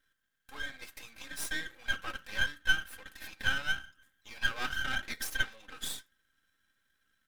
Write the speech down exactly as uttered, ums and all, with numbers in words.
pueden distinguirse una parte alta, fortificada, y una baja extramuros.